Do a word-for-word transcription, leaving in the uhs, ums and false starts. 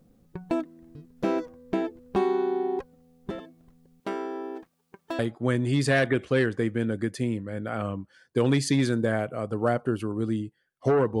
Like when he's had good players, they've been a good team. And um, the only season that uh, the Raptors were really horrible